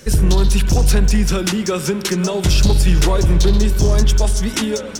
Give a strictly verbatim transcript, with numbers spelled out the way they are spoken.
neunzig Prozent dieser Liga sind genauso Schmutz wie Ryzen. Bin nicht so ein Spaß wie ihr.